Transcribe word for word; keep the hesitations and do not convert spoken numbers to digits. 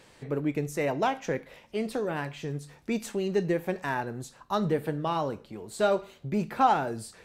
but we can say electric interactions between the different atoms on different molecules. So because